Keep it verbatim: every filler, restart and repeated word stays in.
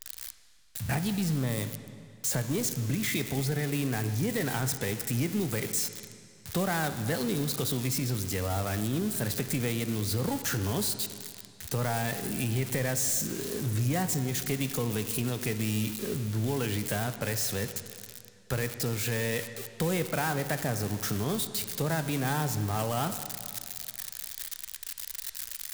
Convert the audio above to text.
Radi by sme sa dnes bližšie pozreli na jeden aspekt, jednu vec, ktorá veľmi úzko súvisí so vzdelávaním, respektíve jednu zručnosť, ktorá je teraz viac než kedykoľvek inokedy dôležitá pre svet, pretože to je práve taká zručnosť, ktorá by nás mala